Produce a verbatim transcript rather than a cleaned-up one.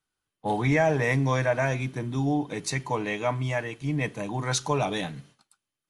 Ogia lehengo erara egiten dugu etxeko legamiarekin eta egurrezko labean.